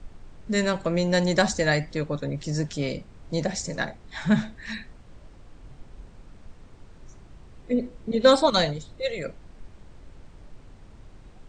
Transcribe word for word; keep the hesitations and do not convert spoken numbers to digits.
で、なんかみんなに出してないっていうことに気づき、に出してない。え、に出さないにしてるよ。